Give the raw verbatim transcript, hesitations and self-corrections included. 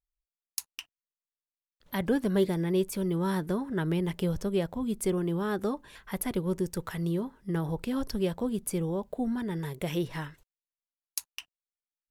Andũ othe maigananĩtio nĩ watho na mena kĩhoto gĩa kũgitĩrwo nĩ watho hatarĩ gũthutũkanio, na oho kĩhoto gĩa kũgitĩrwo kumana na ngahĩha.